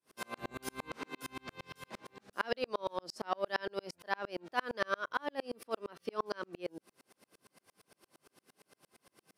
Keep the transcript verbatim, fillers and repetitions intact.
Abrimos ahora nuestra ventana a la información ambiental.